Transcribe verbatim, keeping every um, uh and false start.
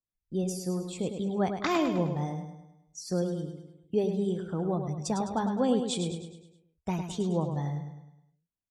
耶稣却因为爱我们，所以愿意和我们交换位置，代替我们。